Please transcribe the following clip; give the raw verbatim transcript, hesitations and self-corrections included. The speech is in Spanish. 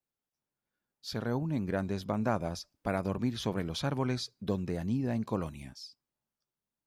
Se reúne en grandes bandadas para dormir sobre los árboles donde anida en colonias.